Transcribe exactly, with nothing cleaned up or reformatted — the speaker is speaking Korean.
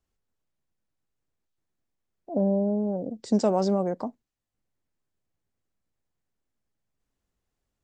오, 진짜 마지막일까?